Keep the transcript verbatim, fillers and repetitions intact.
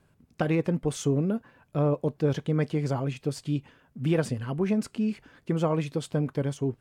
tady je ten posun od, řekněme, těch záležitostí výrazně náboženských k těm záležitostem, které jsou